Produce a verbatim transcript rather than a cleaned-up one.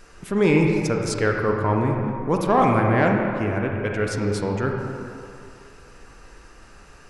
"For me," said the Scarecrow calmly. "What's wrong, my man?" he added, addressing the soldier.